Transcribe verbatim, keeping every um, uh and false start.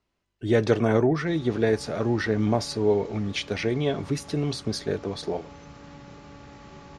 Ядерное оружие является оружием массового уничтожения в истинном смысле этого слова.